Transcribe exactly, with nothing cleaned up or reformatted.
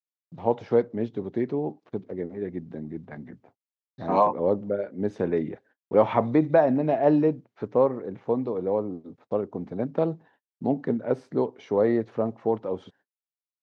باحط شوية mashed potato بتبقى جميلة جدًا، جدًا، جدًا، يعني آه. بتبقى وجبة مثالية، ولو حبيت بقى إن أنا أقلِّد فطار الفندق اللي هو الفطار الcontinental ممكن أسلُق شوية frankfurt أو س